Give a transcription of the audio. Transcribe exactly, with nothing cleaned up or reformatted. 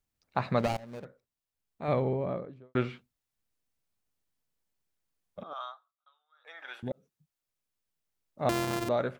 احمد عامر او جورج. اه انجلش بس. اه بعرف.